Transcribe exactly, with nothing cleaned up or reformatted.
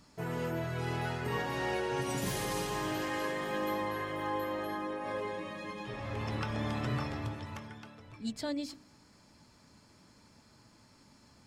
이천이십